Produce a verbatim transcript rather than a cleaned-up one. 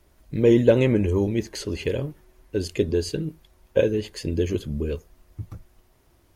Ma yella i menhu mi tekkseḍ kra, azekka ad d-asen, ad ak-kksen d acu tewwiḍ.